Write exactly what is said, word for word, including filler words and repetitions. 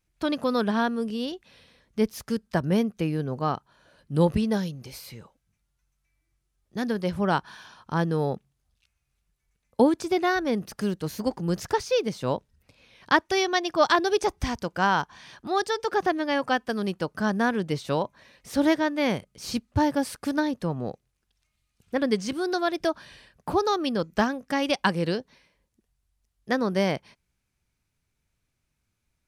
当にこのラー麦で作った麺っていうのが伸びないんですよ。なのでほらあのお家でラーメン作るとすごく難しいでしょ。あっという間にこうあ伸びちゃったとか、もうちょっと固めが良かったのにとかなるでしょ。それがね失敗が少ないと思う。なので自分の割と好みの段階で揚げる。なので